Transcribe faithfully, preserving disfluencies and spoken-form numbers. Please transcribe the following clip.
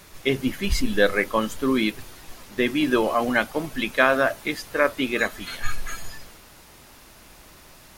Es difícil de reconstruir debido a una complicada estratigrafía.